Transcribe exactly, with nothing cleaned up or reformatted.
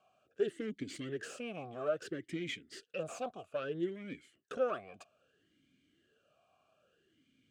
They focus on exceeding your expectations and simplifying your life. Corient.